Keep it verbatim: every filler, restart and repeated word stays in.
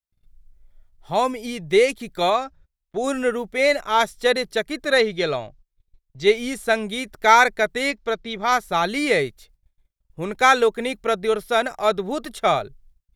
हम ई देखि कऽ पूर्णरूपेण आश्चर्यचकित रहि गेलहुँ जे ई सङ्गीतकार कतेक प्रतिभाशाली अछि। हुनका लोकनिक प्रदर्शन अद्भुत छल।